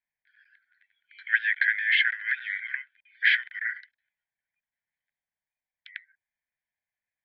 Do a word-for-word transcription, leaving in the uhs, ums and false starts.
Menyekanisha banki nkuru ishobora